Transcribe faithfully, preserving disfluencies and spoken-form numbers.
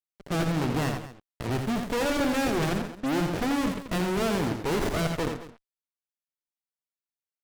starting again. And if you fail in that one, you improve and learn both efforts.